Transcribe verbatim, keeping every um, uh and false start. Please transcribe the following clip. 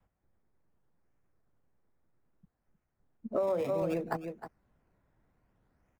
اه يعني يبقى